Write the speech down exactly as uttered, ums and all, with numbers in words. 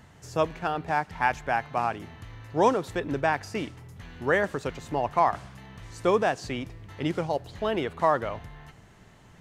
Subcompact hatchback body. Grown-ups fit in the back seat, rare for such a small car. Stow that seat and you can haul plenty of cargo.